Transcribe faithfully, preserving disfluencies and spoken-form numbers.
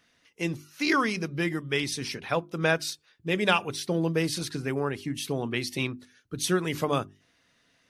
In theory, the bigger bases should help the Mets. Maybe not with stolen bases because they weren't a huge stolen base team, but certainly from a